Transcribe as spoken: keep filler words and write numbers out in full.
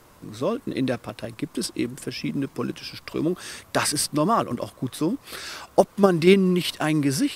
sollten. In der Partei gibt es eben verschiedene politische Strömungen. Das ist normal und auch gut so. Ob man denen nicht ein Gesicht